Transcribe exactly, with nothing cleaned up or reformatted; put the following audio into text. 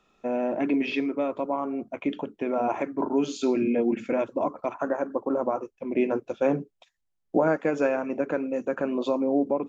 آه، اجي من الجيم بقى طبعا اكيد كنت بحب الرز وال- والفراخ، ده اكتر حاجه احب اكلها بعد التمرين، انت فاهم. وهكذا يعني، ده كان ده كان نظامي. وبرضه